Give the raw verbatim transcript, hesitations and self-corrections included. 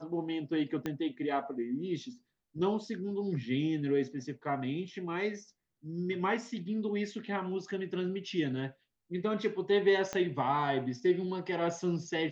momento aí que eu tentei criar playlists, não segundo um gênero especificamente, mas mais seguindo isso que a música me transmitia, né? Então, tipo, teve essa aí, Vibes, teve uma que era Sunset